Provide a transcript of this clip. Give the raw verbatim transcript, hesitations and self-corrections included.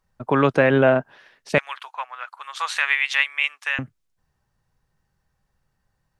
Con l'hotel sei molto comodo, ecco. Non so se avevi già in mente